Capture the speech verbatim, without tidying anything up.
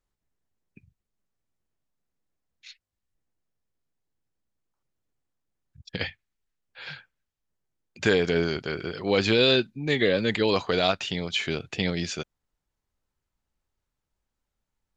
对对对对对对，我觉得那个人的给我的回答挺有趣的，挺有意思的。